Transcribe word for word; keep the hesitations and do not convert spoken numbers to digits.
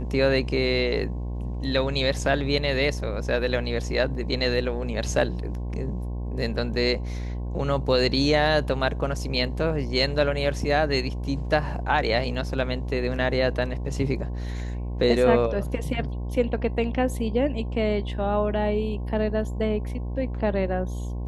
sentido de que lo universal viene de eso, o sea, de la universidad viene de lo universal, en donde uno podría tomar conocimientos yendo a la universidad de distintas áreas y no solamente de un área tan específica. Exacto, es Pero, que sier- siento que te encasillan y que de hecho ahora hay carreras de éxito y carreras